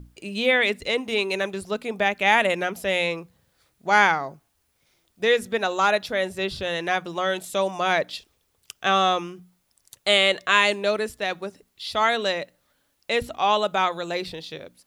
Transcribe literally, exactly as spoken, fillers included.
year is ending and I'm just looking back at it and I'm saying, wow, there's been a lot of transition and I've learned so much. Um, and I noticed that with Charlotte, it's all about relationships.